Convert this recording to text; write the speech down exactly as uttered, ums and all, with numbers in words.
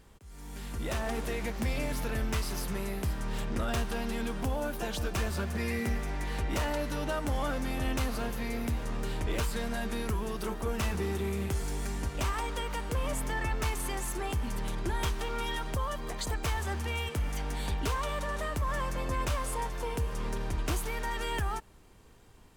Я и ты как мистер и миссис Смит, но это не любовь, так что без обид. Я иду домой, меня не зови, если наберу, трубку не бери. Я и ты как мистер и миссис Смит, но это не любовь, так что без обид. Я иду домой, меня не зови, если наберу.